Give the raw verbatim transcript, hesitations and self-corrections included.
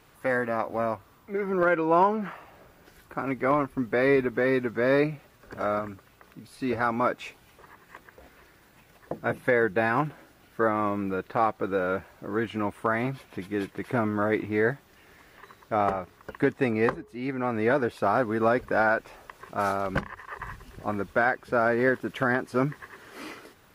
fared out well. Moving right along, kind of going from bay to bay to bay. Um, you see how much I fared down from the top of the original frame to get it to come right here. Uh, good thing is it's even on the other side. We like that. Um, on the back side here, it's a transom.